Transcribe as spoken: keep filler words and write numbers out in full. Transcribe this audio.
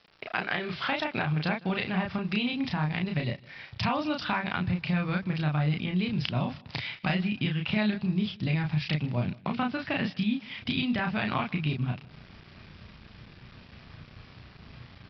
An einem Freitagnachmittag wurde innerhalb von wenigen Tagen eine Welle. Tausende tragen Unpaid Care Work mittlerweile in ihren Lebenslauf, weil sie ihre Care-Lücken nicht länger verstecken wollen. Und Franziska ist die, die ihnen dafür einen Ort gegeben hat.